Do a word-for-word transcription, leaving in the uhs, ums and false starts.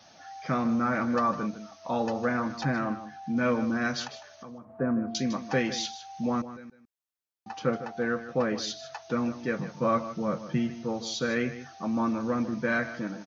Come night, I'm robbing all around town. No masks, I want them to see my face. Want them took their place. Don't give a fuck what people say. I'm on the run, be back in it.